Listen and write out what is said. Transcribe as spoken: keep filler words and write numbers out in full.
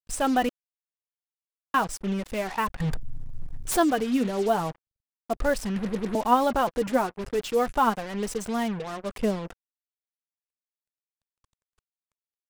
Somebody in your house when the affair happened. Somebody you know well. A person who would know all about the drug with which your father and Missus Langmore were killed.